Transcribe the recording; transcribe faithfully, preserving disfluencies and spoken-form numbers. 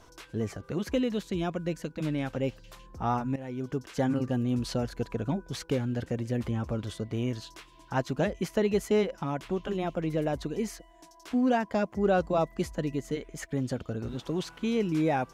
ले सकते हो। उसके लिए दोस्तों यहाँ पर देख सकते हो मैंने यहाँ पर एक आ, मेरा यूट्यूब चैनल का नेम सर्च करके रखा हूँ, उसके अंदर का रिजल्ट यहाँ पर दोस्तों देर आ चुका है। इस तरीके से आ, टोटल यहाँ पर रिजल्ट आ चुका है। इस पूरा का पूरा को आप किस तरीके से स्क्रीनशॉट करोगे दोस्तों, उसके लिए आप